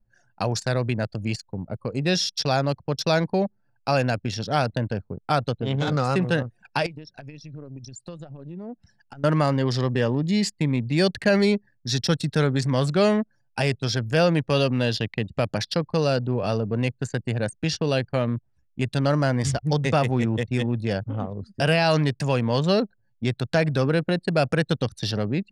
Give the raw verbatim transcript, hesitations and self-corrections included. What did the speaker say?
a už sa robí na to výskum. Ako ideš článok po článku, ale napíšeš, a tento je chuj, a toto je chuj. Mm-hmm, s týmto je... A ideš a vieš ich urobiť, že sto za hodinu a normálne už robia ľudí s tými diodkami, že čo ti to robí s mozgom a je to, že veľmi podobné, že keď papáš čokoládu alebo niekto sa ti hrá s pišulákom, je to normálne, sa odbavujú tí ľudia. Reálne tvoj mozog, je to tak dobre pre teba a preto to chceš robiť.